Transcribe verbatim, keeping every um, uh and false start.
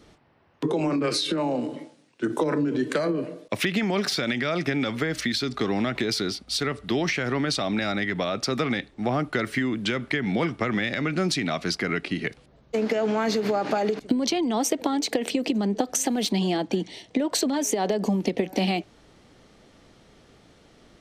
अफ्रीकी मुल्क सेनेगाल के नब्बे फीसद कोरोना केसेस सिर्फ दो शहरों में सामने आने के बाद सदर ने वहां कर्फ्यू जबकि मुल्क भर में इमरजेंसी नाफिज कर रखी है। मुझे नौ से पाँच कर्फ्यू की मंतक समझ नहीं आती। लोग सुबह ज्यादा घूमते फिरते हैं।